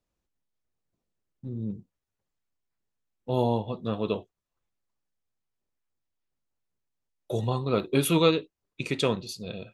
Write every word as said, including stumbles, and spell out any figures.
うん。ああ、なるほど。ごまんぐらい。え、それがいけちゃうんですね。